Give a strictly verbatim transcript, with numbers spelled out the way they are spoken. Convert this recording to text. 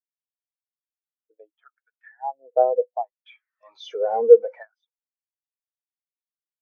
They took the town without a fight and surrounded the castle.